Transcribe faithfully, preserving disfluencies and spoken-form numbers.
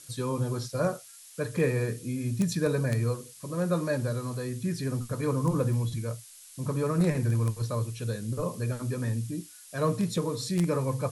questa, perché i tizi delle major fondamentalmente erano dei tizi che non capivano nulla di musica, non capivano niente di quello che stava succedendo, dei cambiamenti. Era un tizio col sigaro, col